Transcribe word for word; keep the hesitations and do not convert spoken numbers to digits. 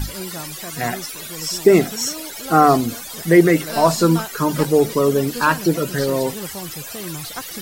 at Stance. Um, they make awesome, comfortable clothing, active apparel,